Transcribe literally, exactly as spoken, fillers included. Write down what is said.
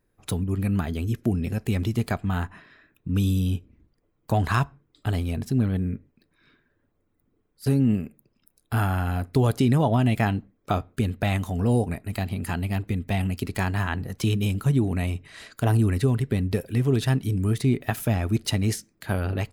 สมดุลกันใหม่อย่างญี่ปุ่นเนี่ยก็เตรียมที่จะกลับมามีกองทัพอะไรเงี้ยซึ่งมันเป็นซึ่งตัวจีนเขาบอกว่าในการเปลี่ยนแปลงของโลกเนี่ยในการแข่งขันในการเปลี่ยนแปลงในกิจการทหารจีนเองก็อยู่ในกำลังอยู่ในช่วงที่เป็น The Revolution in Military Affairs with Chinese Characteristics